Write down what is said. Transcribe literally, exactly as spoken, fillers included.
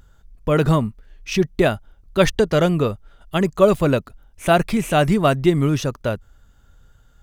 पडघम, शिट्ट्या, कष्टतरंग आणि कळफलक सारखी साधी वाद्ये मिळू शकतात.